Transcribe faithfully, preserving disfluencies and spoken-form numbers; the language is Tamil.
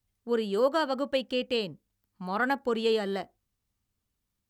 ஒரு யோகா வகுப்பைக் கேட்டேன், மரணப் பொறியை அல்ல!